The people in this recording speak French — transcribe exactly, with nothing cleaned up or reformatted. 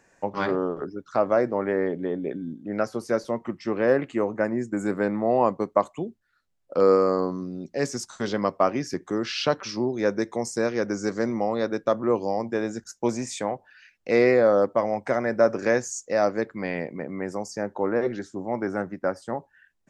Donc, ouais. je, je travaille dans les, les, les, une association culturelle qui organise des événements un peu partout. Euh, et c'est ce que j'aime à Paris, c'est que chaque jour, il y a des concerts, il y a des événements, il y a des tables rondes, il y a des expositions. Et euh, par mon carnet d'adresses et avec mes, mes, mes anciens collègues, j'ai souvent des invitations